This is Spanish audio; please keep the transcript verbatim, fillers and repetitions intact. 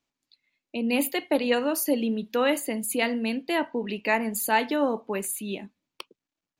En este período se limitó esencialmente a publicar ensayo o poesía.